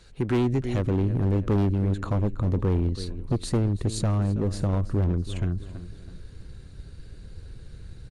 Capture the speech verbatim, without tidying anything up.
He breathed heavily, and his breathing was caught by the breeze, which seemed to sigh with soft remonstrance.